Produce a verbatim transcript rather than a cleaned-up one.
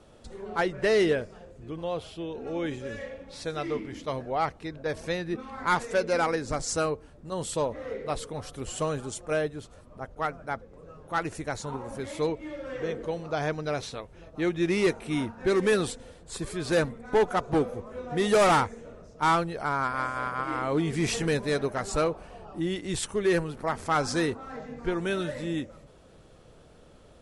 A ideia do nosso hoje senador Cristóvão Buarque, ele defende a federalização não só das construções dos prédios, da, da qualificação do professor, bem como da remuneração. Eu diria que, pelo menos, se fizermos pouco a pouco, melhorar a, a, a, o investimento em educação e escolhermos para fazer, pelo menos de